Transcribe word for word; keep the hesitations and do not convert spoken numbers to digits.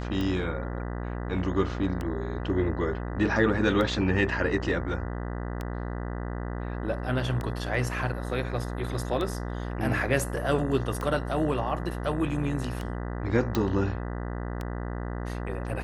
في آه، اندرو جارفيلد وتوبي ماجواير. دي الحاجه الوحيده الوحشه ان هي اتحرقت لي قبلها. لا انا عشان ما كنتش عايز حرق خ- يخلص يخلص خالص، انا مم. حجزت اول تذكره لاول عرض في اول يوم ينزل فيه. بجد والله. يعني انا